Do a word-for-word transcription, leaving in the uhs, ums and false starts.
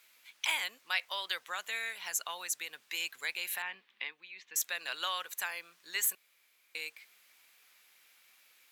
And my older brother has always been a big reggae fan, and we used to spend a lot of time listening to music.